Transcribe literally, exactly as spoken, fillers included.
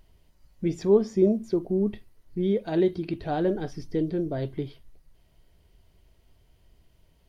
Wieso sind so gut wie alle digitalen Assistenten weiblich?